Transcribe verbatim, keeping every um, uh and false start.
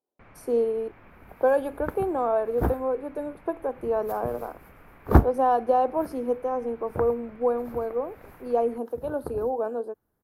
Sí, pero yo creo que no, a ver, yo tengo, yo tengo expectativas, la verdad. O sea, ya de por sí G T A cinco fue un buen juego y hay gente que lo sigue jugando. O sea,